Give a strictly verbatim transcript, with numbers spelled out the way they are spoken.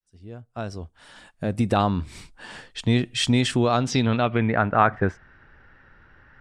Hier, also äh, die Damen. Schnee, Schneeschuhe anziehen und ab in die Antarktis.